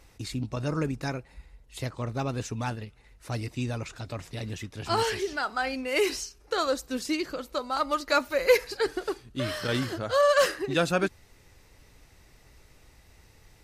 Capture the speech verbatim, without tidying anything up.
y sin poderlo evitar se acordaba de su madre, fallecida a los catorce años y tres meses. ¡Ay, mamá Inés! Todos tus hijos tomamos cafés. Hija, hija, ya sabes